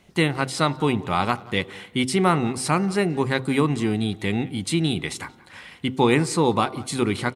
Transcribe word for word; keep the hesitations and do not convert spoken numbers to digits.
いってんはちさん ポイント上がって いちまんさんぜんごひゃくよんじゅうにてんいちに でした。一方円相場いちドルひゃく